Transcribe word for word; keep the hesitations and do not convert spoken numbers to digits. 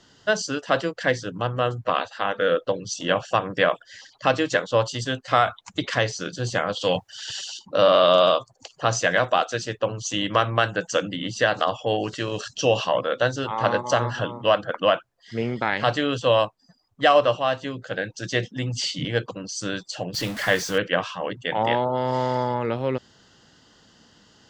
那时他就开始慢慢把他的东西要放掉，他就讲说，其实他一开始就想要说，呃，他想要把这些东西慢慢的整理一下，然后就做好的，但是他的账很啊，乱很乱，他明白。就是说要的话就可能直接另起一个公司重新开始会比较好一点点。哦，然后呢？